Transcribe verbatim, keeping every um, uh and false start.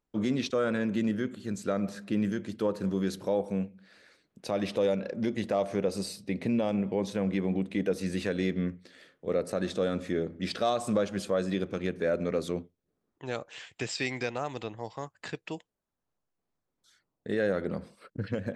Wo gehen die Steuern hin? Gehen die wirklich ins Land? Gehen die wirklich dorthin, wo wir es brauchen? Zahle ich Steuern wirklich dafür, dass es den Kindern bei uns in der Umgebung gut geht, dass sie sicher leben? Oder zahle ich Steuern für die Straßen beispielsweise, die repariert werden oder so? Ja, deswegen der Name dann auch, ha? Krypto? Ja, ja, genau.